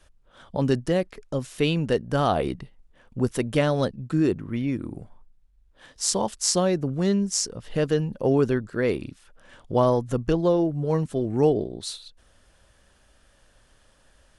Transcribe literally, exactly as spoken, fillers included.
on the deck of fame that died with the gallant good Ryu. Soft sigh the winds of heaven o'er their grave, while the billow mournful rolls.